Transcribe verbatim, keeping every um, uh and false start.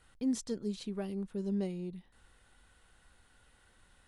Instantly she rang for the maid.